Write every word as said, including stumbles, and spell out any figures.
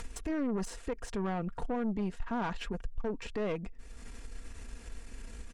theory was fixed around corned beef hash with poached egg.